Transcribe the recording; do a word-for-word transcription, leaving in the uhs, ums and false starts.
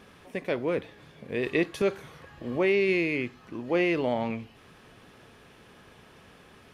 I think I would. It, it took way, way long